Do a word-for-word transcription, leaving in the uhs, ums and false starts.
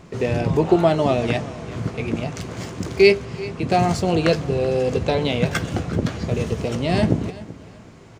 Ada buku manualnya kayak gini ya. Oke, kita langsung lihat de detailnya ya. Kita lihat detailnya.